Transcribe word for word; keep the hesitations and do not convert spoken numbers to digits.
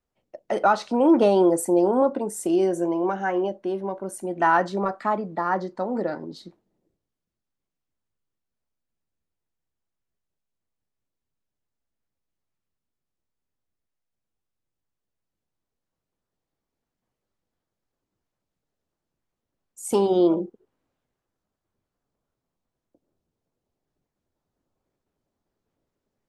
Eu acho que ninguém, assim, nenhuma princesa, nenhuma rainha teve uma proximidade e uma caridade tão grande. Sim,